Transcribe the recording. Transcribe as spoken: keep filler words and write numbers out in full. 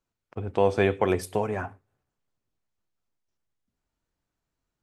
pues de todos ellos por la historia.